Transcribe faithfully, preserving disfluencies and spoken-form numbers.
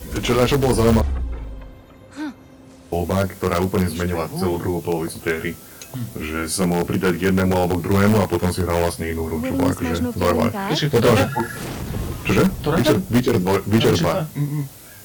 Čo naša bolo zaujímavé voľba, ktorá úplne zmenila celú druhú polovicu tej hry. Že sa mohol pridať k jednému alebo k druhému a potom si hral vlastne inú hru, čo bolo akože zaujímavé. Potom, že... Čože? Witcher dva.